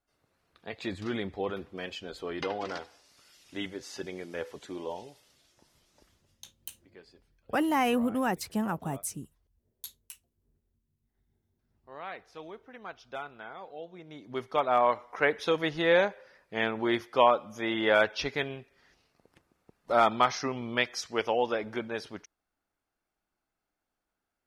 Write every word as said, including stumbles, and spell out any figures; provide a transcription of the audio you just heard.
Actually, it's really important to mention as well. You don't want to leave it sitting in there for too long. Ƙwallaye hudu a cikin akwati. All right, so we're pretty much done now. All we need, we've got our crepes over here, and we've got the uh, chicken uh, mushroom mix with all that goodness. Which